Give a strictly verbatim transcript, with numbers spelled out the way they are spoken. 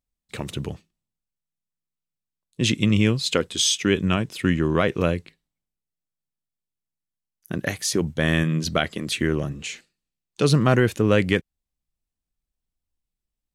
comfortable. As you inhale, start to straighten out through your right leg. And exhale, bends back into your lunge. Doesn't matter if the leg gets